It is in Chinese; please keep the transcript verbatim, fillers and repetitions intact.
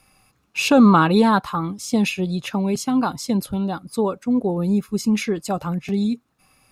圣玛利亚堂现时已成为香港现存两座中国文艺复兴式教堂之一。